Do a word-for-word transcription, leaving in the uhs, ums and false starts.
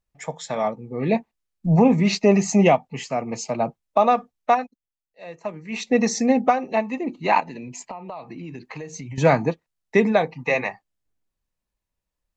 çok severdim böyle. Bunu vişnelisini yapmışlar mesela. Bana ben e, tabii vişnelisini ben yani dedim ki ya dedim standardı iyidir, klasiği güzeldir. Dediler ki dene.